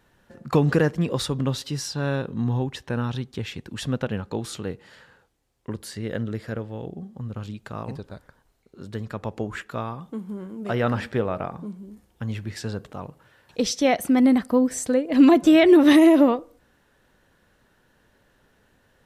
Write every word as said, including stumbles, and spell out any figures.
konkrétní osobnosti se mohou čtenáři těšit. Už jsme tady nakousli Lucii Endlicherovou, Ondra říkal. Je to tak. Zdeňka Papouška mm-hmm, a Jana Špilara, mm-hmm. aniž bych se zeptal. Ještě jsme nenakousli Matěje Nového.